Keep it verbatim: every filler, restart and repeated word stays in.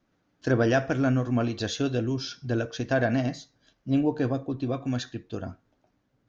Treballà per la normalització de l'ús de l'occità aranès, llengua que va cultivar com a escriptora.